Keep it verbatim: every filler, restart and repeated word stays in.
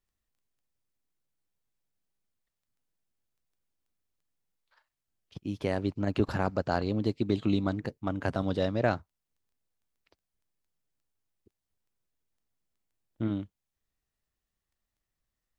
ठीक है, अब इतना क्यों खराब बता रही है मुझे कि बिल्कुल ही मन मन खत्म हो जाए मेरा। हम्म।